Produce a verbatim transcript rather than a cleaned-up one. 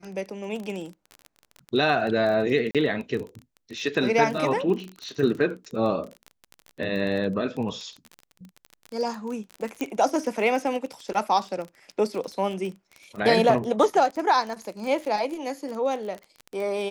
ب تمنمية جنيه. لا ده غ- غلي عن كده. الشتاء اللي غير فات عن ده على كده. طول، الشتاء اللي فات اه, آه بألف ونص. يا لهوي ده كتير. انت اصلا السفريه مثلا ممكن تخش لها في عشرة. الاقصر واسوان دي انا يعني عارف لا انا. لا، بص لو هتشبر على نفسك، هي في العادي الناس اللي هو اللي